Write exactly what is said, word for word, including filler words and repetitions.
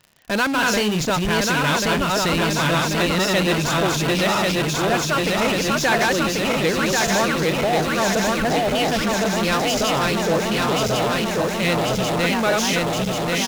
And I'm not saying he's not passing it out. I'm not saying he's not saying and that he's forcing it and that he's that's not the case. He's actually very smart with ball because he can't shoot from the outside or the outside and he's pretty much